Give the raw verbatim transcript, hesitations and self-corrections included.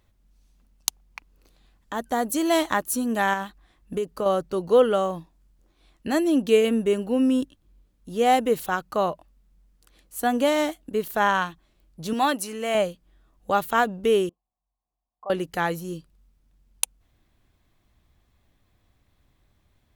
Atajile atinga beko togolo naningem begumi ye befako senge befa jumodile wafabe kolikawie.